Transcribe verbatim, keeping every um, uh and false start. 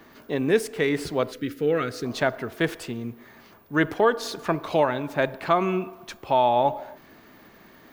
In this case, what's before us in chapter fifteen, reports from Corinth had come to Paul